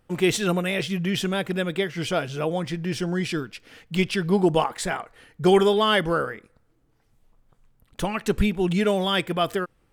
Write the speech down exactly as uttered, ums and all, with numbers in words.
In some cases, I'm going to ask you to do some academic exercises. I want you to do some research. Get your Google box out. Go to the library. Talk to people you don't like about their